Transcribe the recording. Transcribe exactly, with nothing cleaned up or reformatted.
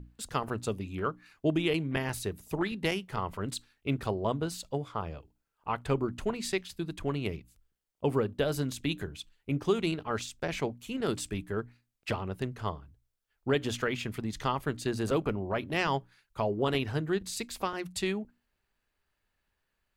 This conference of the year will be a massive three-day conference in Columbus, Ohio, October twenty-sixth through the twenty-eighth. Over a dozen speakers, including our special keynote speaker, Jonathan Cahn. Registration for these conferences is open right now. Call one eight hundred, six five two,